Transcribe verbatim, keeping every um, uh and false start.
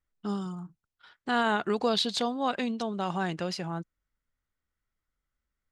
嗯，那如果是周末运动的话，你都喜欢？